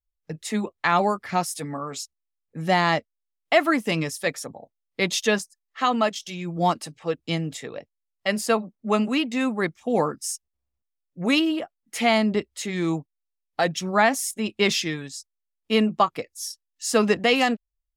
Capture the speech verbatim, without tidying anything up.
to our customers that everything is fixable. It's just how much do you want to put into it? And so when we do reports, we tend to address the issues in buckets so that they understand